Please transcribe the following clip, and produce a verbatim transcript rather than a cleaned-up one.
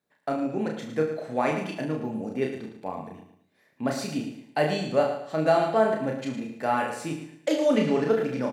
ꯑꯃꯨꯕ ꯃꯆꯨꯗ ꯈ꯭ꯋꯥꯏꯗꯒꯤ ꯑꯅꯧꯕ ꯃꯣꯗꯦꯜ ꯑꯗꯨ ꯄꯥꯝꯕꯅꯤ꯫ ꯃꯁꯤꯒꯤ ꯑꯔꯤꯕ ꯍꯪꯒꯥꯝꯄꯥꯜ ꯃꯆꯨꯒꯤ ꯀꯥꯔ ꯑꯁꯤ ꯑꯩꯉꯣꯟꯗ ꯌꯣꯜꯂꯤꯕ ꯀꯔꯤꯒꯤꯅꯣ?